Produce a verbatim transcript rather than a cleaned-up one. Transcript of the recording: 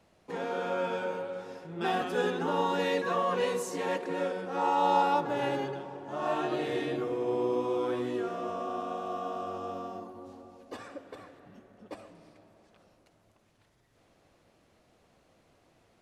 Maintenant et dans les siècles. Amen. Alléluia.